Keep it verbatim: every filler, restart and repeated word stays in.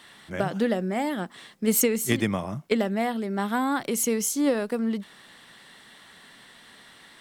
bah, de la mer, mais c'est aussi... Et des marins. Et la mer, les marins, et c'est aussi, euh, comme le...